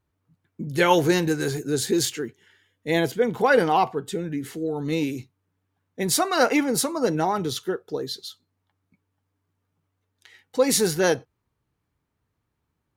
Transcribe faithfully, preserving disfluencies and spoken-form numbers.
delve into this, this history. And it's been quite an opportunity for me. And some of the, even some of the nondescript places, places that